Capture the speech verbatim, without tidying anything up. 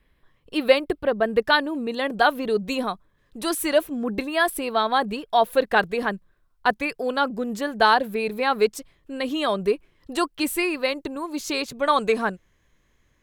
Event ਪ੍ਰਬੰਧਕਾਂ ਨੂੰ ਮਿਲਣ ਦਾ ਵਿਰੋਧੀ ਹਾਂ ਜੋ ਸਿਰਫ਼ ਮੁੱਢਲੀਆਂ ਸੇਵਾਵਾਂ ਦੀ ਔਫ਼ਰ ਕਰਦੇ ਹਨ ਅਤੇ ਉਹਨਾਂ ਗੁੰਝਲਦਾਰ ਵੇਰਵਿਆਂ ਵਿੱਚ ਨਹੀਂ ਆਉਂਦੇ ਜੋ ਕਿਸੇ ਇਵੈਂਟ ਨੂੰ ਵਿਸ਼ੇਸ਼ ਬਣਾਉਂਦੇ ਹਨ।